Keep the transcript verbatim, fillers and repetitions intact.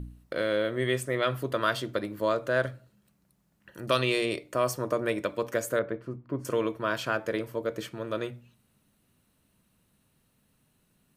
ö, művész néven fut, a másik pedig Walter. Dani, te azt mondtad még itt a podcast előtt, hogy tudsz róluk más háttérinfokat is mondani.